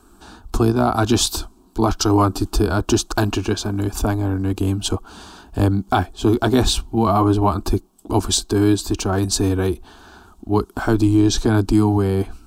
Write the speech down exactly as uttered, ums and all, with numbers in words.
play that. I just literally wanted to I just introduce a new thing or a new game. So um, aye, so I guess what I was wanting to obviously do is to try and say, right, what how do you kind of deal with